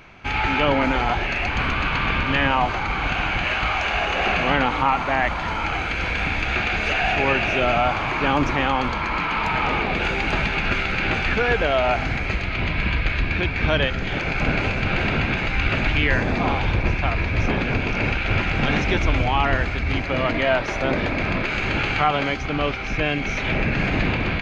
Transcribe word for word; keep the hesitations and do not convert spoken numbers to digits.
going uh, now. We're gonna hop back towards uh, downtown. Could uh, could cut it here. Oh, it's a tough decision. I'll just get some water at the depot, I guess. That probably makes the most sense.